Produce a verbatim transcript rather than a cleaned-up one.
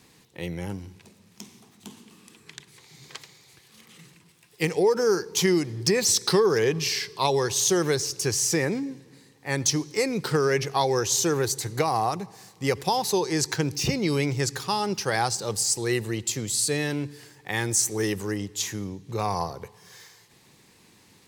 Amen. In order to discourage our service to sin and to encourage our service to God, the apostle is continuing his contrast of slavery to sin and slavery to God.